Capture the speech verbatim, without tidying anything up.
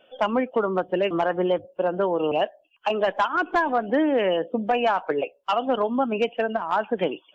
தமிழ் குடும்பத்துல மரபில பிறந்த ஒருவர். எங்க தாத்தா வந்து சுப்பையா பிள்ளை. அவங்க ரொம்ப மிகச்சிறந்த ஆசிரியர்.